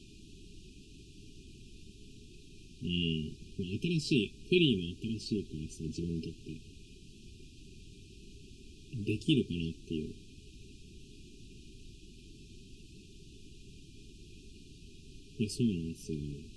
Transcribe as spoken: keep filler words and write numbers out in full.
うん。新しい、フリーの新しいからさ、自分にとって。できるかなっていう。いや、そうなんですよ。